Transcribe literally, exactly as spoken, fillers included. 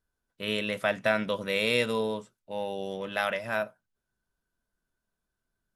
eh, le faltan dos dedos o la oreja.